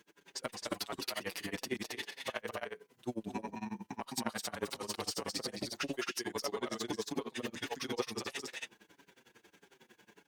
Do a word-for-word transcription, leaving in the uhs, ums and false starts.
ist einfach eine Kreativität, weil, weil du machst, machst halt etwas, was du nicht so spruchig ist, aber das ist zu, dass du schon sagst,